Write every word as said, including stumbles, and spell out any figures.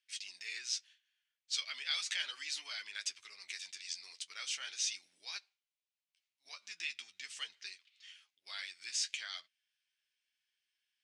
fifteen days. So, I mean, I was kind of reason why, I mean, I typically don't get into these notes, but I was trying to see what, what did they do differently why this cab